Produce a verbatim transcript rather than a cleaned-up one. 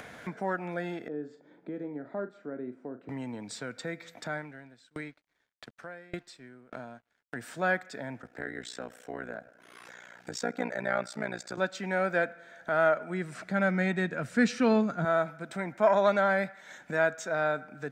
Importantly is getting your hearts ready for communion. So take time during this week to pray, to uh, reflect, and prepare yourself for that. The second announcement is to let you know that uh, we've kind of made it official uh, between Paul and I that uh, the